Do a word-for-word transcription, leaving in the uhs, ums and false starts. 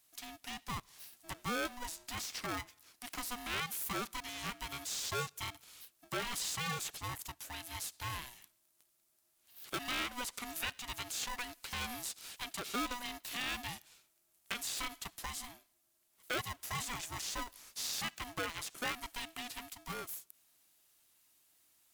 But the man was destroyed because a man felt that he had been insulted by a salesclerk the previous day. A man was convicted of inserting pins into Halloween candy and sent to prison. Other prisoners were so sickened by his crime that they beat him to death.